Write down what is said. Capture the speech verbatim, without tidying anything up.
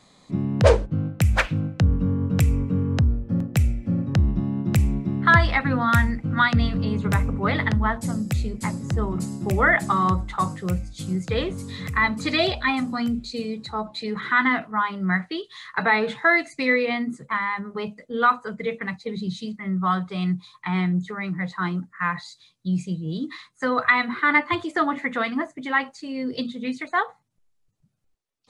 Hi everyone, my name is Rebecca Boyle and welcome to episode four of Talk to Us Tuesdays. Um, today I am going to talk to Hannah Ryan Murphy about her experience um, with lots of the different activities she's been involved in um, during her time at U C D. So um, Hannah, thank you so much for joining us. Would you like to introduce yourself?